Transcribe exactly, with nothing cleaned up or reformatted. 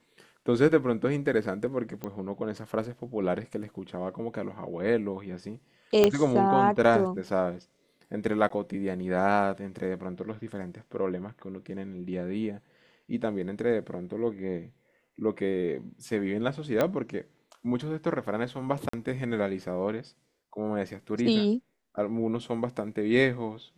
Entonces de pronto es interesante porque pues uno con esas frases populares que le escuchaba como que a los abuelos y así, hace como un Exacto. contraste, ¿sabes? Entre la cotidianidad, entre de pronto los diferentes problemas que uno tiene en el día a día y también entre de pronto lo que, lo que se vive en la sociedad porque muchos de estos refranes son bastante generalizadores, como me decías tú ahorita, Sí, algunos son bastante viejos,